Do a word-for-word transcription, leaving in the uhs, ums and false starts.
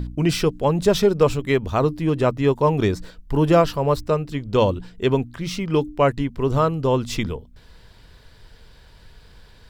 উনিশশো পঞ্চাশের দশকে ভারতীয় জাতীয় কংগ্রেস প্রজা সমাজতান্ত্রিক দল এবং কৃষি লোক পার্টি প্রধান দল ছিল।